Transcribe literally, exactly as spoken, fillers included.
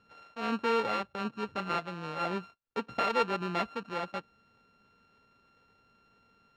Thank you, uh, thank you for having me. I was excited when you messaged me. I was like,